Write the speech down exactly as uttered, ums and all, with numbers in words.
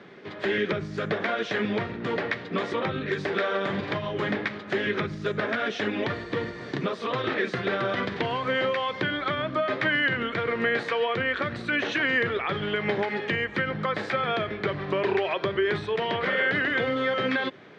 في غزة هاشم واكتب نصر الإسلام قاوم، في غزة هاشم واكتب نصر الإسلام. طائرات الأبابيل ارمي صواريخك سجيل، علمهم كيف القسام دب الرعب بإسرائيل.